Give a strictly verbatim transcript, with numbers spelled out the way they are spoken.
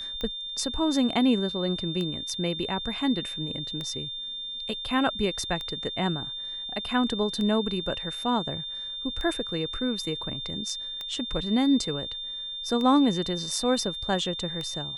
But supposing any little inconvenience may be apprehended from the intimacy, it cannot be expected that Emma, accountable to nobody but her father, who perfectly approves the acquaintance, should put an end to it, so long as it is a source of pleasure to herself.